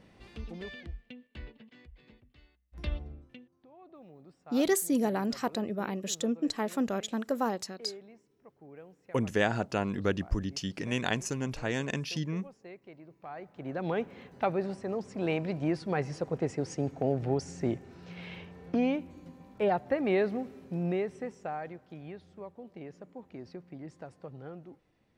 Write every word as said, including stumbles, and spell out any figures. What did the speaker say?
Jedes Siegerland hat dann über einen bestimmten Teil von Deutschland gewaltet. Und wer hat dann über die Politik in den einzelnen Teilen entschieden?